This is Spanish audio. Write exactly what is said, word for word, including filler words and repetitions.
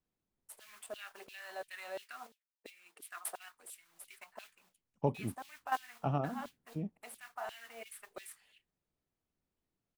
gusta mucho la película de la teoría del todo, de que está basada pues en Stephen Hawking. Y Hawking. está muy padre, Ajá, ajá, sí. está padre, este, pues